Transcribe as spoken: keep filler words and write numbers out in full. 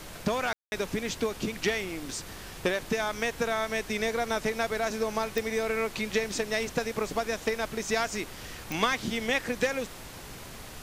Τώρα το finish του King James. Τελευταία μέτρα με την έγγραμνα θέλει να περάσει το Multimillionaire King James σε μια ίστατη προσπάθεια, θέλει να πλησιάσει. Μάχη μέχρι τέλους.